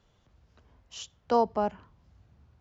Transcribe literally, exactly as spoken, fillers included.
штопор